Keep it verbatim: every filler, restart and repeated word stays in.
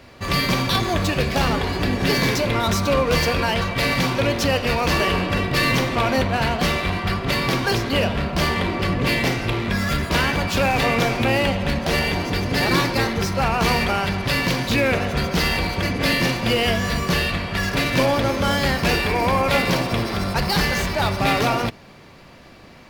I want you to come listen to my story tonight. Let me tell you one thing, honey, darling. Listen here. I'm a traveling man, and I got to start on my journey. Yeah, going to Miami, Florida. I got to stop by around.